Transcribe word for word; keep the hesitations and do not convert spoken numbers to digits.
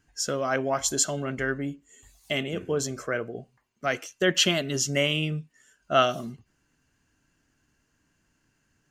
So I watched this home run derby, and it was incredible. Like, they're chanting his name. Um,